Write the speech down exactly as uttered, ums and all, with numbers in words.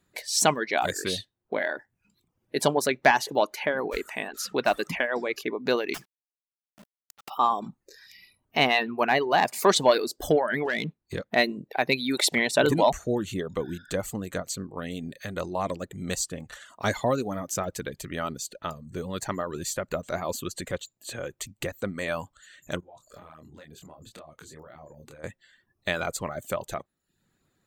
summer joggers wear. It's almost like basketball tearaway pants without the tearaway capability. Um, and when I left, first of all, it was pouring rain. Yep. And I think you experienced that it as well. It didn't pour here, but we definitely got some rain and a lot of like misting. I hardly went outside today, to be honest. Um, the only time I really stepped out the house was to catch to, to get the mail and walk um, Lena's mom's dog because they were out all day. And that's when I felt how